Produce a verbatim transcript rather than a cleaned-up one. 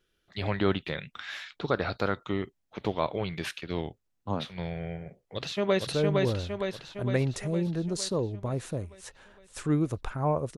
日本料理店とかで働くことが多いんですけど、はい。その、私の場合、私 God's の場合、own 私の場合、word 私の and 場合、私の場合、私 maintained の in 場合、the 私の場合、私 soul の場合、by 私の場合、faith through the power of